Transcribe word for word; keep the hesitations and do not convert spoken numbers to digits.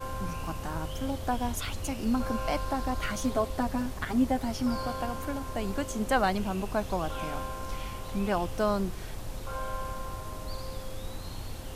묶었다가 풀었다가 살짝 이만큼 뺐다가 다시 넣었다가 아니다 다시 묶었다가 풀었다. 이거 진짜 많이 반복할 것 같아요. 근데 어떤